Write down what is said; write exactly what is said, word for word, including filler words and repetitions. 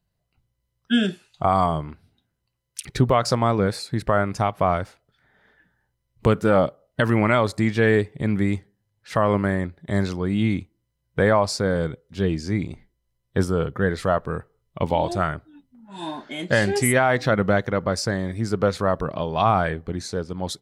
Mm. Um, Tupac's on my list. He's probably in the top five. But uh, everyone else, D J Envy, Charlemagne, Angela Yee, they all said Jay-Z is the greatest rapper of all time. Oh, and T I tried to back it up by saying he's the best rapper alive, but he says the most